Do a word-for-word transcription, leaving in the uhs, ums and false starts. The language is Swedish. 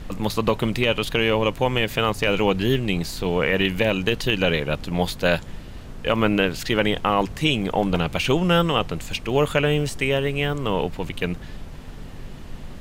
Du måste dokumentera, och ska du hålla på med finansiell rådgivning så är det väldigt tydliga regler att du måste ja, men, skriva ner allting om den här personen och att den förstår själva investeringen och, och på vilken